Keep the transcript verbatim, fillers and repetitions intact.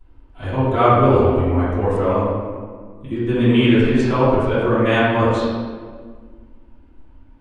I hope God will help you, my poor fellow. You've been in need of His help if ever a man was.